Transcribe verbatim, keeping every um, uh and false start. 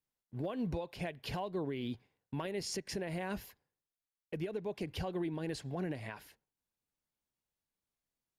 one book had Calgary minus six and a half, and the other book had Calgary minus one and a half.